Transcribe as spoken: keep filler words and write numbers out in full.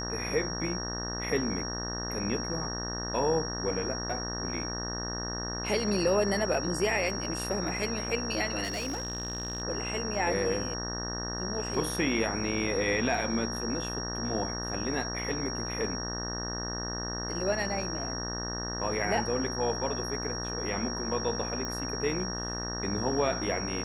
تحبي حلمِك كان يطلع آه والّا لأ وليه؟ حلمي اللي هو إن أنا أبقى مذيعة يعني مش فاهمة حلمي، حلمي يعني وأنا نايمة والّا حلمي آآ يعني طموحي؟ بُصّي يعني آآ لأ ما تدخلناش في الطموح، خلّينا حلمِك الحلم. اللي وأنا نايمة يعني. آه، يعني عايز لأ. أقول لِك هو برضه فكرة ش يعني ممكن برضه أوضّحها لِك سيكا تاني، إن هو يعني